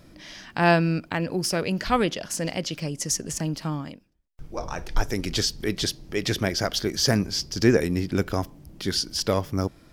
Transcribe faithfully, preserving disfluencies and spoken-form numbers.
um, and also encourage us and educate us at the same time. Well, I, I think it just it just it just makes absolute sense to do that. You need to look after just staff and they'll